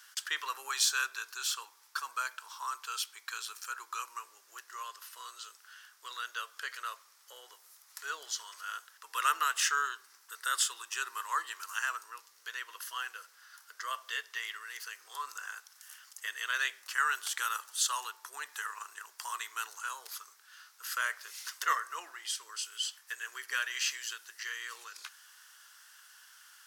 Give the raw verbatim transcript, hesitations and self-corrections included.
People have always said that this will come back to haunt us because the federal government will withdraw the funds and we'll end up picking up all the bills on that. But, but I'm not sure that that's a legitimate argument. I haven't really been able to find a, a drop-dead date or anything on that. And, and I think Karen's got a solid point there on, you know, Pawnee mental health and the fact that there are no resources. And then we've got issues at the jail and